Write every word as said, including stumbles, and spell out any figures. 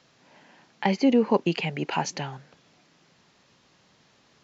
I still do hope it can be passed down